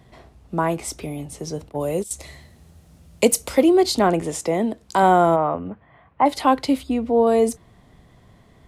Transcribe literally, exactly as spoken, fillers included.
my experiences with boys, it's pretty much non-existent. Um, I've talked to a few boys.